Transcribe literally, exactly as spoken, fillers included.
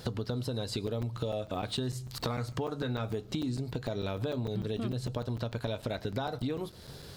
să putem să ne asigurăm că acest transport de navetism pe care îl avem în regiune se poate muta pe calea ferată. Dar eu nu